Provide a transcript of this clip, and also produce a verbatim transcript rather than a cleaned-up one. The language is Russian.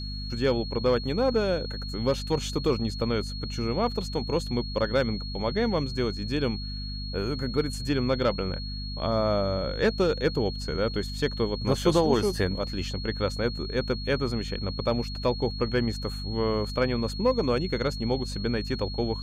дьяволу продавать не надо, как-то ваше творчество тоже не становится под чужим авторством, просто мы программингом помогаем вам сделать и делим, как говорится, делим награбленное. А, это, это опция, да, то есть все, кто вот нас с удовольствием. Слушают, отлично, прекрасно, это, это, это замечательно, потому что толковых программистов в, в стране у нас много, но они как раз не могут себе найти толковых